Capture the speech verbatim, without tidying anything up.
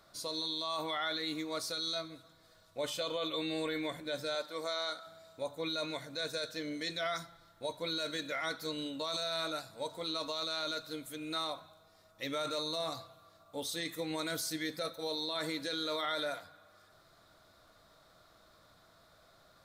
صلى الله عليه وسلم وشر الأمور محدثاتها وكل محدثة بدعة وكل بدعة ضلالة وكل ضلالة في النار. عباد الله، أوصيكم ونفسي بتقوى الله جل وعلا.